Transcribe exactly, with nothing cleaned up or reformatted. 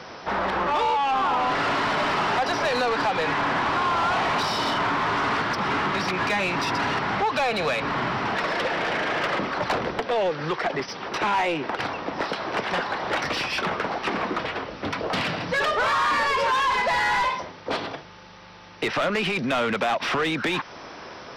I just didn't know we're coming. He's engaged. We'll go anyway. Oh, look at this tie. Surprise! If only he'd known about free beef.